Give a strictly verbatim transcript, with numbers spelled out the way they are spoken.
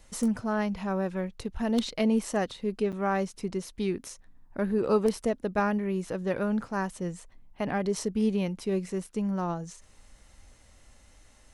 disinclined, however, to punish any such who give rise to disputes, or who overstep the boundaries of their own classes and are disobedient to existing laws.